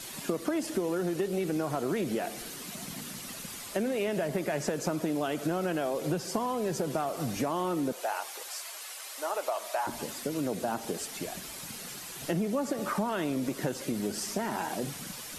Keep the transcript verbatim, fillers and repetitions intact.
to a preschooler who didn't even know how to read yet. And in the end, I think I said something like, no, no, no, the song is about John the Baptist, not about Baptists. There were no Baptists yet. And he wasn't crying because he was sad.